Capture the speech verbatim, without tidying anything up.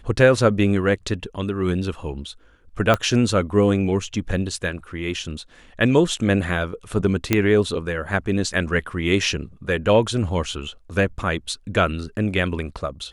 Hotels are being erected on the ruins of homes. Productions are growing more stupendous than creations, and most men have, for the materials of their happiness and recreation, their dogs and horses, their pipes, guns, and gambling clubs.